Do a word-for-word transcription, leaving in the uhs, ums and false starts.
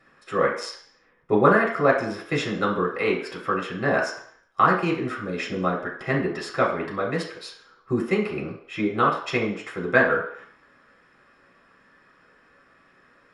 droids. But when I had collected a sufficient number of eggs to furnish a nest, I gave information of my pretended discovery to my mistress, who, thinking she had not changed for the better,